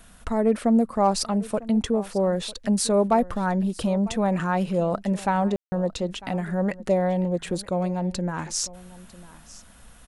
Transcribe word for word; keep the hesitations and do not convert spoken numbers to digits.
parted from the cross on foot into a forest, and so by prime he came to an high hill, and found an hermitage, and a hermit therein which was going unto mass.